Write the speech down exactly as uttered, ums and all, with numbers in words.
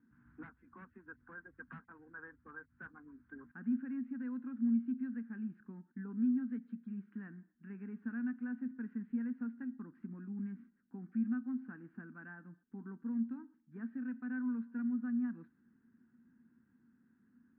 la psicosis después de que pasa algún evento de esta magnitud. A diferencia de otros municipios de Jalisco, los niños de Chiquilistlán regresarán a clases presenciales hasta el próximo lunes, confirma González Alvarado. Por lo pronto, ya se repararon los tramos dañados.